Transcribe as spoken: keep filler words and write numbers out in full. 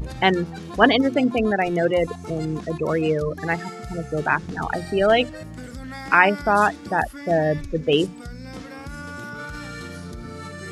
And one interesting thing that I noted in Adore You, and I have to kind of go back now, I feel like I thought that the, the bass